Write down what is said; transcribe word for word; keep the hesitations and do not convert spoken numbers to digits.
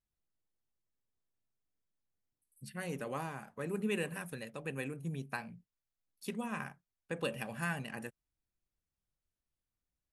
ใช่แต่ว่าวัยรุ่นที่ไปเดินห้างส่วนใหญ่ต้องเป็นวัยรุ่นที่มีตังค์คิดว่าไปเปิดแถวห้างเนี่ยอาจจะ